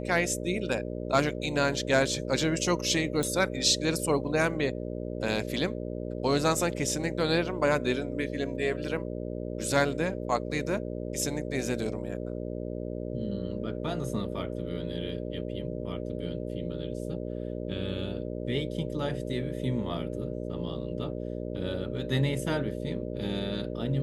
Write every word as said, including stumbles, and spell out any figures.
hikayesi değil de daha çok inanç, gerçek, acı birçok şeyi gösteren, ilişkileri sorgulayan bir e, film. O yüzden sana kesinlikle öneririm. Bayağı derin bir film diyebilirim. Güzeldi, farklıydı. Kesinlikle izliyorum yani. Hmm, bak ben de sana farklı bir öneri yapayım. Farklı bir ön, film önerisi. Ee, Waking Life diye bir film vardı zamanında. Ee, ve deneysel bir film. Ee, anim